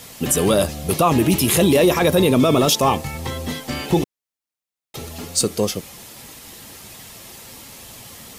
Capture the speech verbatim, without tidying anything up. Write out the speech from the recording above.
متزوقة بطعم بيتي يخلي أي حاجة تانية جنبها ملهاش طعم. ستاشر